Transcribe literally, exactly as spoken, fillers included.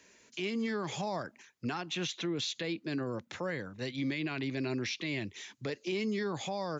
in your heart, not just through a statement or a prayer that you may not even understand, but in your heart,